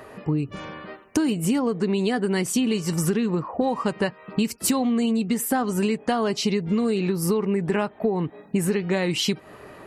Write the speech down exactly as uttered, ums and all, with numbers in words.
То и дело до меня доносились взрывы хохота, и в темные небеса взлетал очередной иллюзорный дракон, изрыгающий